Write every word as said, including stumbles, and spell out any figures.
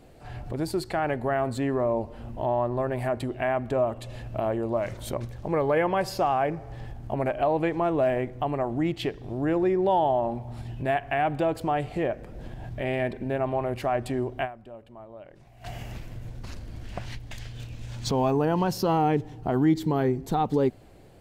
But this is kind of ground zero on learning how to abduct uh, your leg. So I'm going to lay on my side. I'm going to elevate my leg. I'm going to reach it really long, and that abducts my hip. And then I'm going to try to abduct my leg. So I lay on my side. I reach my top leg.